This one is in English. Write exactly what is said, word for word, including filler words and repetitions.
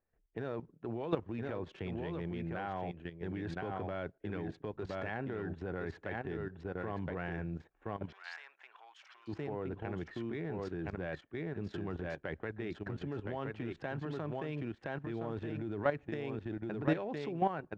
You know, the world of retail you know, is changing. I mean, now, changing. and we just now, spoke about, you know, spoke the about, standards you know, that are expected that are from expected brands, from but the same thing holds true same for the kind of experiences kind of that experiences consumers that expect, right? They consumers, consumers want you to stand for something. They want you to do the right thing, but they also want